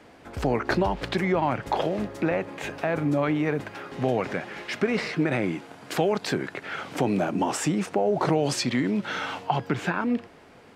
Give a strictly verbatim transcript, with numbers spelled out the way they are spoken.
Vor knapp drei Jahren komplett erneuert worden. Sprich, wir haben die Vorzüge von einem Massivbau, grosse Räume, aber